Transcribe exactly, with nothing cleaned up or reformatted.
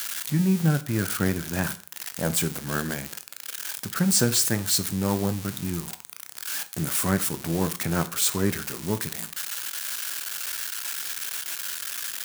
"You need not be afraid of that," answered the mermaid. "The princess thinks of no one but you, and the frightful dwarf cannot persuade her to look at him."